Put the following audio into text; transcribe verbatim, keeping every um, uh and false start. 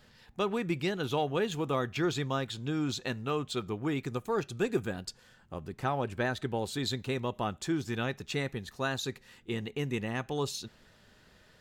But we begin, as always, with our Jersey Mike's news and notes of the week. And the first big event of the college basketball season came up on Tuesday night, the Champions Classic in Indianapolis.